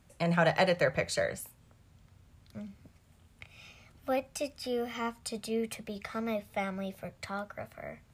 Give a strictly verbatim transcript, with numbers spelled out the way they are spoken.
and how to edit their pictures. What did you have to do to become a family photographer?